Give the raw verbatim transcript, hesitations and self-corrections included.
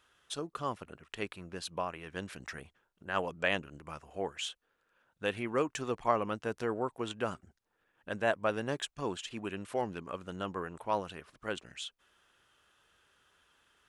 so confident of taking this body of infantry, now abandoned by the horse, that he wrote to the Parliament that their work was done, and that by the next post he would inform them of the number and quality of the prisoners.